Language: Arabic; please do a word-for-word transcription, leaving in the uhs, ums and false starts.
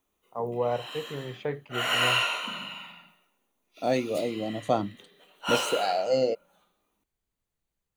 أو رحلتي من الشرق للإمام. أيوه، أيوه، أنا فاهم. بس آآ